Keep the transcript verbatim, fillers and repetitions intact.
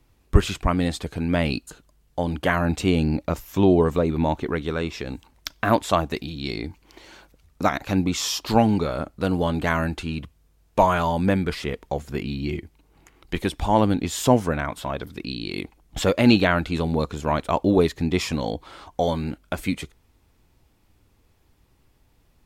British Prime Minister can make on guaranteeing a floor of labour market regulation outside the E U that can be stronger than one guaranteed by our membership of the E U, because Parliament is sovereign outside of the E U. So any guarantees on workers' rights are always conditional on a future